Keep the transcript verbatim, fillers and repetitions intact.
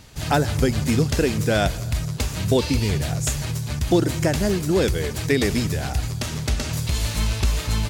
A las veintidós treinta, Botineras, por Canal nueve Televida.